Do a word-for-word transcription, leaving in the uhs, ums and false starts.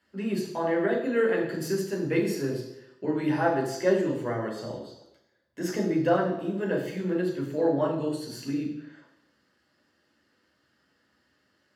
least on a regular and consistent basis where we have it scheduled for ourselves. This can be done even a few minutes before one goes to sleep